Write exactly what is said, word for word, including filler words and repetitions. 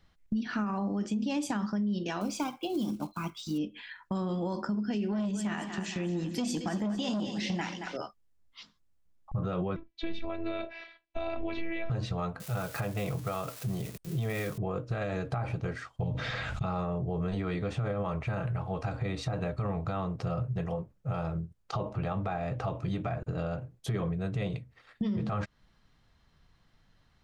你好，我今天想和你聊一下电影的话题。嗯，我可不可以问一下，就是你最喜欢的电影是哪一个？好的，我最喜欢的，呃，我其实也很喜欢呃看电影，不知道你，因为我在大学的时候，啊、我们有一个校园网站，然后它可以下载各种各样的那种呃 top 两百、top 一百的最有名的电影，因为嗯当时。